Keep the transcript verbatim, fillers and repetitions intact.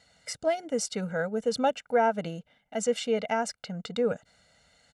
explained this to her with as much gravity as if she had asked him to do it.